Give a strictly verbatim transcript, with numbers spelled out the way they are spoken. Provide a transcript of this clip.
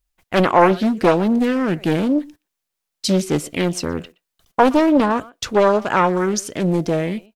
And are you going there again? Jesus answered, Are there not twelve hours in the day?